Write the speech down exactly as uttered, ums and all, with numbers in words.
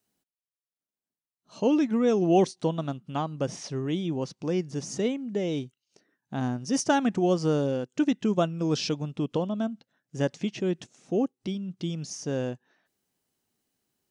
Holy Grail Wars tournament number three was played the same day, and this time it was a two v two vanilla Shogun two tournament that featured fourteen teams. Uh,